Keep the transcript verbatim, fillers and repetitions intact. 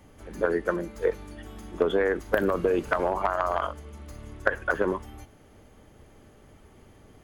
básicamente. Entonces, pues nos dedicamos a, hacemos